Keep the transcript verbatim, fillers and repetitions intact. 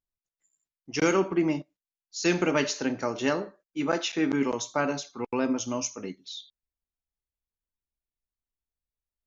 Jo era el primer: sempre vaig trencar el gel i vaig fer viure als pares problemes nous per a ells.